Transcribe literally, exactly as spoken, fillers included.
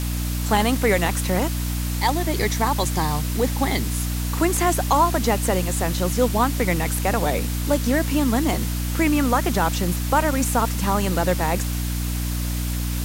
Planning for your next trip? Elevate your travel style with Quince. Quince has all the jet-setting essentials you'll want for your next getaway, like European linen, premium luggage options, buttery soft Italian leather bags,